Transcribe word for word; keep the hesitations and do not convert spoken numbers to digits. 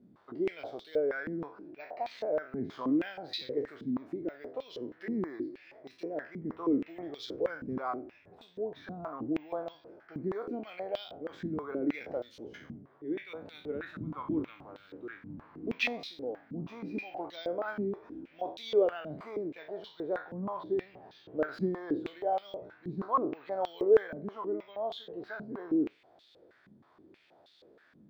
aquí en la azotea de Aedo, la caja de resonancia, que esto significa que todos ustedes estén aquí, que todo el público se pueda enterar. Esto es muy sano, muy bueno, porque de otra manera no se lograría esta difusión. Eventos de esta naturaleza, ¿cuánto aportan para el turismo? Muchísimo, muchísimo, porque además motivan a la gente, aquellos que ya conocen Mercedes Soriano, dicen, bueno, ¿por qué no volver? Aquellos que no conocen, quizás les